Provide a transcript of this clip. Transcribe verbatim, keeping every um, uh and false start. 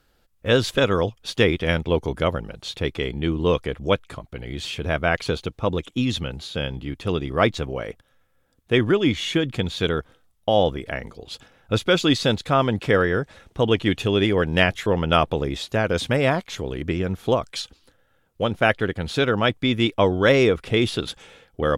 As federal, state, and local governments take a new look at what companies should have access to public easements and utility rights-of-way, they really should consider all the angles, especially since common carrier, public utility, or natural monopoly status may actually be in flux. One factor to consider might be the array of cases where a